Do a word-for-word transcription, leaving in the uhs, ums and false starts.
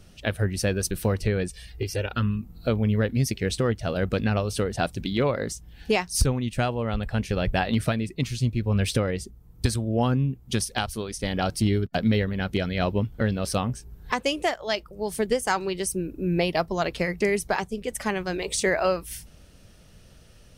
I've heard you say this before too, is you said, um, uh, when you write music, you're a storyteller, but not all the stories have to be yours. Yeah. So when you travel around the country like that and you find these interesting people in their stories, does one just absolutely stand out to you that may or may not be on the album or in those songs? I think that, like, well, for this album, we just made up a lot of characters, but I think it's kind of a mixture of